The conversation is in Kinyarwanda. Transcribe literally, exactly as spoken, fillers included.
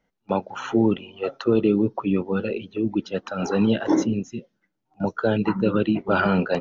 Magufuli yatorewe kuyobora igihugu cya Tanzania atsinze umukandida bari bahanganye